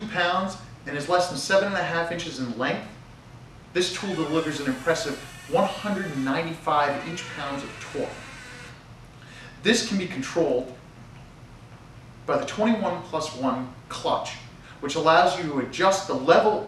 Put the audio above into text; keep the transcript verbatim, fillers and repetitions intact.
pounds and is less than seven and a half inches in length, this tool delivers an impressive one hundred ninety-five inch-pounds of torque. This can be controlled by the twenty-one plus one clutch, which allows you to adjust the level